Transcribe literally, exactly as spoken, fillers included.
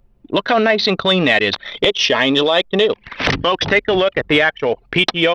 Look how nice and clean that is. It shines like new. Folks, take a look at the actual P T O